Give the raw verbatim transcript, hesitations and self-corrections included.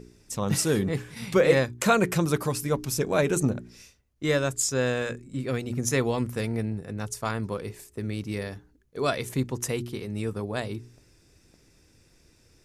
time soon. But yeah. It kind of comes across the opposite way, doesn't it? Yeah, that's. Uh, you, I mean, you can say one thing and, and that's fine, but if the media, well, if people take it in the other way,